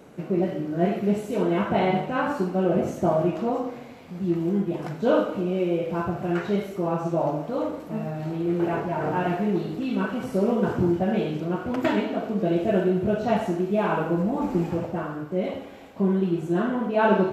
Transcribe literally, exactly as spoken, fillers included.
è quella di una riflessione aperta sul valore storico di un viaggio che Papa Francesco ha svolto eh, negli Emirati Arabi Uniti, ma che è solo un appuntamento, un appuntamento appunto all'interno di un processo di dialogo molto importante con l'Islam, un dialogo